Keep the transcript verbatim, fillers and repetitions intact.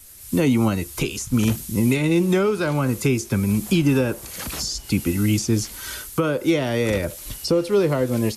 No, you want to taste me. And it knows I want to taste them and eat it up. Stupid Reese's. But yeah, yeah, yeah. So it's really hard when there's